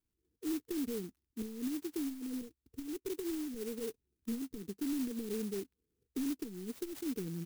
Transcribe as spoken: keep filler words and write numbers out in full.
ഉൾക്കൊണ്ടും manage ചെയ്യാനുള്ള ഫലപ്രദമായ വഴികൾ ഞാൻ പഠിക്കുന്നുണ്ടെന്ന് അറിയുമ്പോൾ എനിക്ക് ആശ്വാസം തോന്നും.